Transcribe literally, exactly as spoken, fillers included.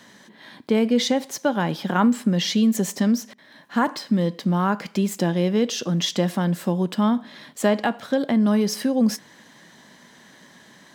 Der Geschäftsbereich Ramph Machine Systems hat mit Mark Distarewitsch und Stefan Forroutin seit April ein neues Führungsteam